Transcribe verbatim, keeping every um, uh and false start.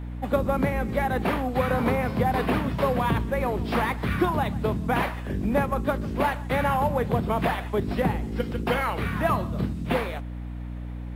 Cause a man's gotta do what a man's gotta do, so I stay on track, collect the facts, never cut the slack, and I always watch my back for Jack. Delta, yeah.